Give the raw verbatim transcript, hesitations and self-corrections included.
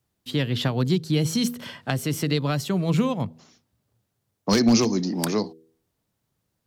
Richard Audier qui assiste à ces célébrations. Bonjour. Oui, bonjour Rudy, bonjour.